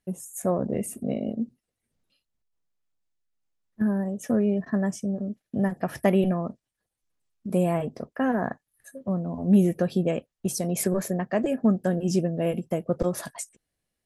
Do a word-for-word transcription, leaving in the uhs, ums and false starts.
そうですね。はい。そういう話の、なんか二人の出会いとか、その水と火で一緒に過ごす中で本当に自分がやりたいことを探して